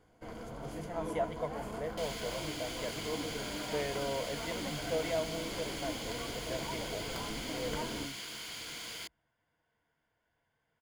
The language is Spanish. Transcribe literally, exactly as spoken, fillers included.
no sé si es asiático completo o solo mitad asiático, pero él tiene una historia muy interesante, este artista.